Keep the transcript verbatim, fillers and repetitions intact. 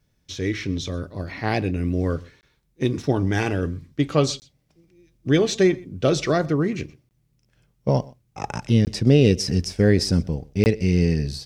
conversations are, are had in a more informed manner, because real estate does drive the region. Well, uh, you know, to me, it's it's very simple. It is